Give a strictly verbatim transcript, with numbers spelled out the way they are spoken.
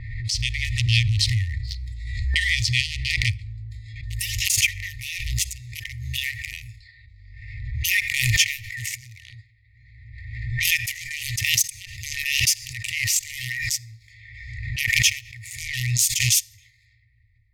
We're sending in the Bible stories. Here's Neil and Megan. Now let's turn our Bibles to Micah. Micah chapter four. Right through the Old Testament, the last of the key stories. Micah chapter four is just